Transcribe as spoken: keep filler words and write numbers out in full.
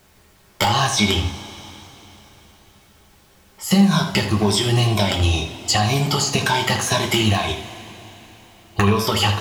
ダージリン。せんはっぴゃくごじゅうねんだいに茶園として開拓されて以来、およそひゃく